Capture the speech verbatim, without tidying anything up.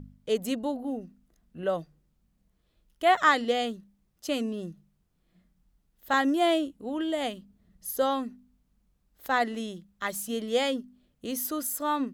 Edibugu lo ke alei cheni famiei wulei som fali asieliei isu som